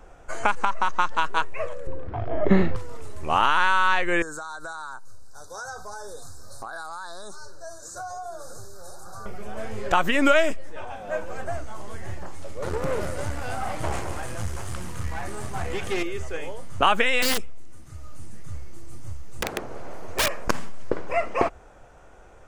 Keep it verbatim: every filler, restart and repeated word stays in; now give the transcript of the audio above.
Vai, gurizada. Agora vai. Olha lá, hein? Tá vindo, hein? O que, que é isso, hein? Lá vem, hein?